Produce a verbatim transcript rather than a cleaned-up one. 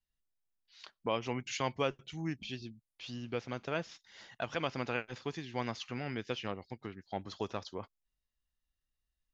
Bah, j'ai envie de toucher un peu à tout et puis, puis bah, ça m'intéresse. Après, bah, ça m'intéresse aussi de jouer un instrument, mais ça, j'ai l'impression que je le prends un peu trop tard, tu vois.